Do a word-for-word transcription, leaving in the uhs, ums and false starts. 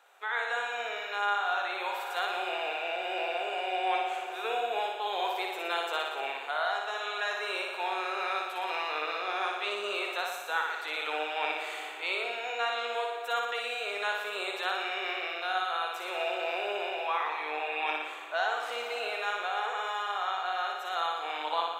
على النار يفتنون ذوقوا فتنتكم هذا الذي كنتم به تستعجلون إن المتقين في جنات وعيون آخذين ما آتاهم ربهم